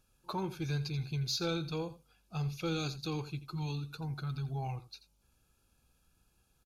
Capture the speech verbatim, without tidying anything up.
Confident in himself though, and felt as though he could conquer the world.